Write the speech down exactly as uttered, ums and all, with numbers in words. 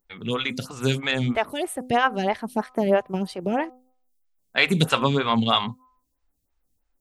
ולא להתאכזב מהם. אתה יכול לספר אבל איך הפכת להיות מר שיבולת? הייתי בצבא בממר"ם.